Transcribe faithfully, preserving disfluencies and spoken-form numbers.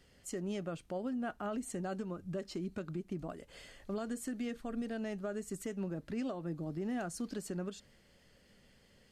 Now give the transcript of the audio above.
Nije baš povoljna, ali se nadamo da će ipak biti bolje. Vlada Srbije formirana je dvadeset sedmog aprila ove godine, a sutra se navrši